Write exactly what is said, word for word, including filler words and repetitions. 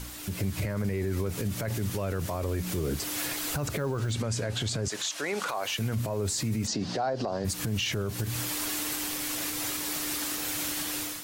contaminated with infected blood or bodily fluids. Healthcare workers must exercise extreme caution and follow C D C guidelines to ensure protection.